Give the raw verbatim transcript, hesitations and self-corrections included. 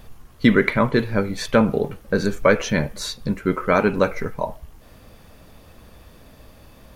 He recounted how he stumbled, as if by chance, into a crowded lecture hall.